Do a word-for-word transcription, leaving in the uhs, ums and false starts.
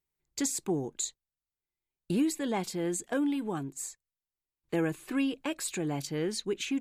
To sport. Use the letters only once. There are three extra letters which you